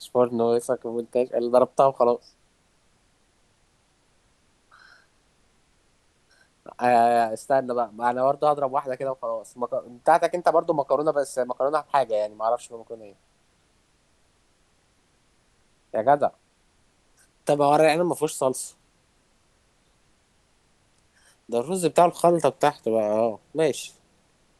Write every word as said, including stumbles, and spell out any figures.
مشوار ناقصك وانت اللي ضربتها وخلاص. آه استنى بقى، ما انا برضه هضرب واحده كده وخلاص. مك... بتاعتك انت برضه مكرونه، بس مكرونه بحاجه يعني، ما اعرفش مكرونه ايه. يا جدع. طب ورق العنب ما فيهوش صلصه؟ ده الرز بتاع الخلطه بتاعته بقى، اه ماشي.